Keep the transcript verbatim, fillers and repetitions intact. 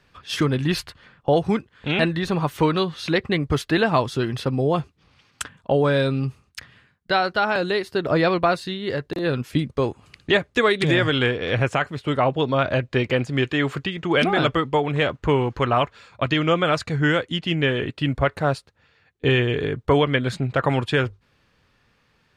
journalist, hård hund, mm. han ligesom har fundet slægtningen på Stillehavsøen, Samoa. Og øh, der, der har jeg læst det, og jeg vil bare sige, at det er en fin bog. Ja, det var egentlig ja. det, jeg ville øh, have sagt, hvis du ikke afbrød mig, at øh, Gantemir, det er jo fordi, du anmelder Nå, ja. bogen her på, på Loud, og det er jo noget, man også kan høre i din, øh, din podcast, øh, boganmeldelsen. Der kommer du til at